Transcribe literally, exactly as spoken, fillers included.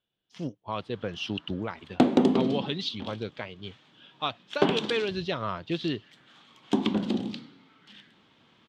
赋啊这本书读来的啊，我很喜欢这个概念啊。三元悖论是这样啊，就是